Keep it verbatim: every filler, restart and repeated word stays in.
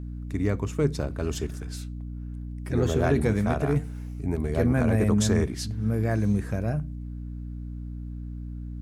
Κυριάκος Φέτσα, καλώς ήρθες. Καλώς ήρθες, Δημήτρη. Είναι μεγάλη και χαρά και το ξέρεις. Μεγάλη μου χαρά.